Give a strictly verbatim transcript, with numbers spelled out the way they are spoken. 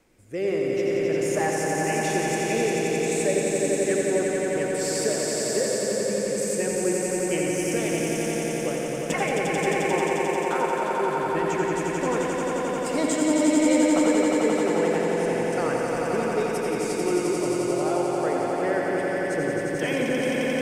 Avenged an assassination aimed to save the Emperor himself. This movie is simply insane, but damn, is it fun! Our adventure is fun, intentionally and unintentionally at the same time. He meets a slew of wild, crazy characters, some dangerous